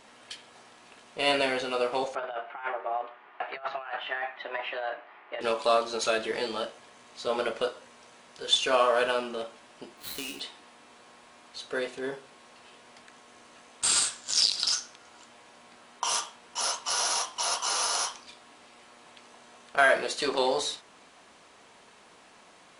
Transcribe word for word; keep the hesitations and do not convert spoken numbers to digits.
And there's another hole for the primer bulb. You also want to check to make sure that you have no clogs inside your inlet. So I'm going to put the straw right on the feed, spray through. Alright, there's two holes.